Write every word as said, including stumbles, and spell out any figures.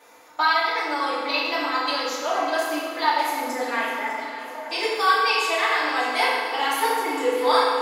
பாருங்க நாங்கள் ஒரு பிளேட்டில் மாற்றி வச்சுட்டோம். ரொம்ப சிம்பிளாகவே செஞ்சிடலாம். இதை இது காம்பினேஷனாக நாங்கள் வந்து ரசம் செஞ்சுருக்கோம்.